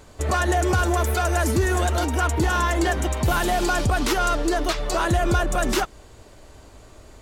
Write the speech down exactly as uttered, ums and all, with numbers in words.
Parlez mal, on va faire azur, et de grapia, nègre. Parlez mal, pas de job, nègre. Parlez mal, pas de job.